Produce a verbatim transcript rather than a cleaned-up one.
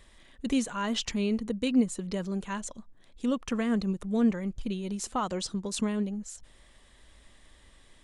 With his eyes trained to the bigness of Devlin Castle, he looked around him with wonder and pity at his father's humble surroundings.